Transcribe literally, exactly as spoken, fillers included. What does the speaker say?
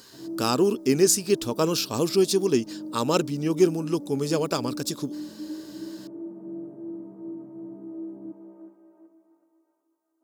কারোর এনএসিকে ঠকানোর সাহস হয়েছে বলেই আমার বিনিয়োগের মূল্য কমে যাওয়াটা আমার কাছে খুব